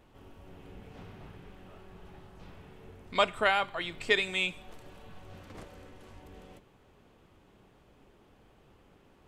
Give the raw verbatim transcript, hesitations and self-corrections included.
Mud crab, are you kidding me?